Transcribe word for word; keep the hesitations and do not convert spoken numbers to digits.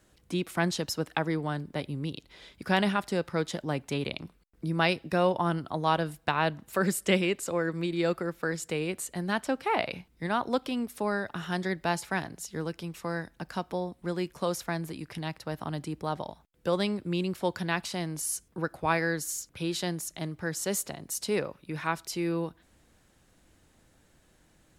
deep friendships with everyone that you meet. You kind of have to approach it like dating. You might go on a lot of bad first dates or mediocre first dates, and that's okay. You're not looking for a hundred best friends. You're looking for a couple really close friends that you connect with on a deep level. Building meaningful connections requires patience and persistence too. You have to